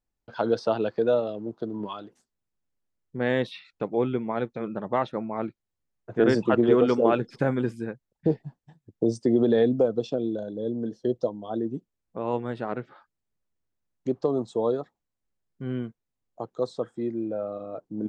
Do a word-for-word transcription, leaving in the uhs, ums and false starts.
حاجة سهلة كده، ممكن أم علي. ماشي، طب قول لي ام علي بتعمل ده، انا بعشق ام علي. يا ريت هتنزل حد تجيب يا يقول لي ام باشا علي بتتعمل ازاي. تنزل تجيب العلبة يا باشا، العلم الفيه بتاع أم علي دي. اه ماشي عارفها. جيب طاجن صغير، امم. هتكسر فيه ال- الملفيه